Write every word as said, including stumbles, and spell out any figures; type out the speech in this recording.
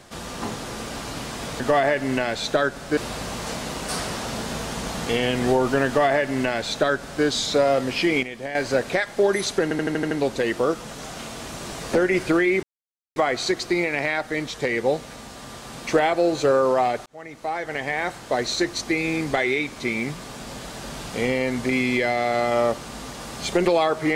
Go ahead and uh, start this, and we're going to go ahead and uh, start this uh, machine. It has a Cat forty spindle taper, thirty-three by sixteen and a half inch table. Travels are uh, twenty-five and a half by sixteen by eighteen, and the uh, spindle R P